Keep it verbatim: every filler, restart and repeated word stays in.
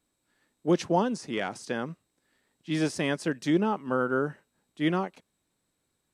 "Which ones?" he asked him. Jesus answered, "Do not murder, do not